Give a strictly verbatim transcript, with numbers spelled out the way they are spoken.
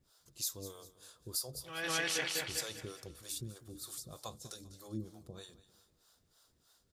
qui soit euh, au centre. Ouais, ouais, c'est clair. C'est vrai que dans tous les films, bon, sauf à part Cédric Diggory, mais bon, pareil,